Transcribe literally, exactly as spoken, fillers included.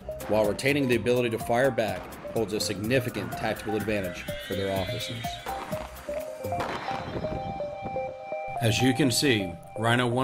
while retaining the ability to fire back holds a significant tactical advantage for their officers. As you can see, Rhino one